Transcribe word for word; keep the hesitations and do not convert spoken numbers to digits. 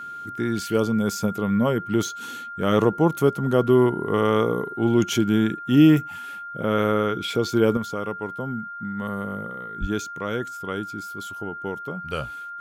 связанные с центром. Ну и плюс и аэропорт в этом году э, улучшили. И э, сейчас рядом с аэропортом э, есть проект строительства сухого порта. Да.